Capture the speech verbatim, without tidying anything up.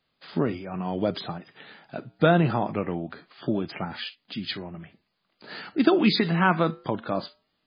free on our website at burningheart.org forward slash Deuteronomy. We thought we should have a podcast